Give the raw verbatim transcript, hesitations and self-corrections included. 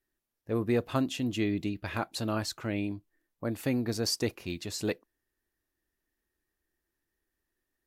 There will be a Punch and Judy, perhaps an ice cream. When fingers are sticky, just lick